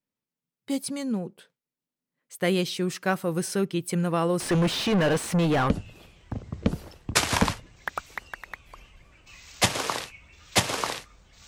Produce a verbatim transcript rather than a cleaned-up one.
«Пять минут». Стоящий у шкафа высокий темноволосый мужчина рассмеял.